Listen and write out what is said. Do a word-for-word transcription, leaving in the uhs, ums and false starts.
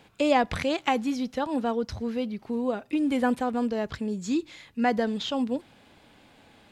Et après, à dix-huit heures, on va retrouver du coup une des intervenantes de l'après-midi, Madame Chambon.